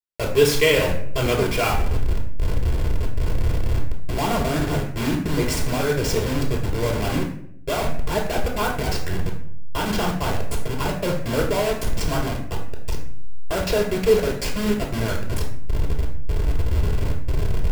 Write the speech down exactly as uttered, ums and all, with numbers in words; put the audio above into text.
At this scale, another child. Want to learn how you can make smarter decisions with your money? Well, I've got the podcast group. I'm John Pyatt, and I host NerdWallet Smart Money Podcast. Our show features a team of nerds